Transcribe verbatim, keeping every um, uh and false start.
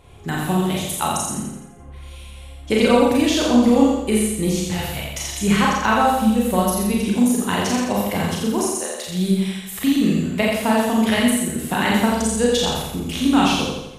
Na, von rechts außen. Ja, die Europäische Union ist nicht perfekt. Sie hat aber viele Vorzüge, die uns im Alltag oft gar nicht bewusst sind, wie Frieden, Wegfall von Grenzen, vereinfachtes Wirtschaften, Klimaschutz